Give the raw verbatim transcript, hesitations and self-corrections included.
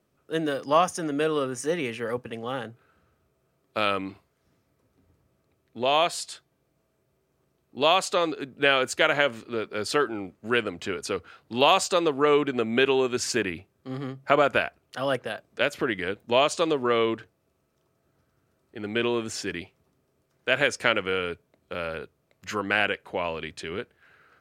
In the Lost in the Middle of the City is your opening line. Um, Lost, Lost on now. It's got to have a, a certain rhythm to it. So, Lost on the road in the middle of the city. Mm-hmm. How about that? I like that. That's pretty good. Lost on the road in the middle of the city. That has kind of a, a dramatic quality to it.